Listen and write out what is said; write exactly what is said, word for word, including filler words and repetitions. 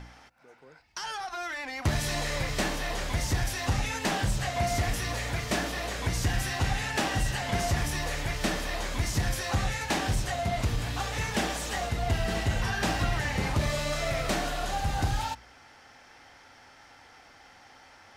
I love her anyway.